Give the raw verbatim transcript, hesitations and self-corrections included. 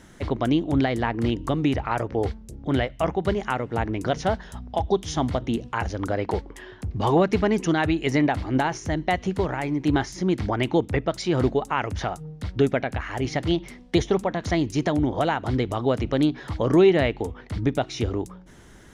को पनि उनलाई लाग्ने गम्भीर आरोप हो। उनलाई अर्को पनि आरोप लाग्ने गर्छ, अकुत सम्पत्ति आर्जन गरेको। भगवती पनि चुनावी एजेन्डा भन्दा सिम्प्याथीको राजनीतिमा सीमित बनेको विपक्षीहरूको आरोप छ। दुई पटक हारिसके तेस्रो पटक चाहिँ जिताउनु होला भन्दै भगवती पनि रोइरहेको विपक्षीहरू